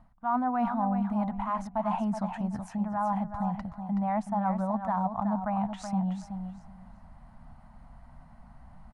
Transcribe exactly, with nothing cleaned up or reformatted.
But on their way home, they had to pass by the hazel tree that Cinderella had planted, and there sat a little dove on the branch singing.